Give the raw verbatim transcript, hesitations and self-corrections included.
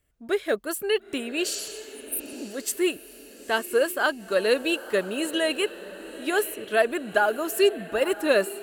بہٕ ہیوٚکس نہٕ T V show وٕچھتھٕے۔ تس ٲس اکھ گلابی قمیض لٲگتھ یۄس ربہ داغو سۭتۍ بٔرتھ ٲس۔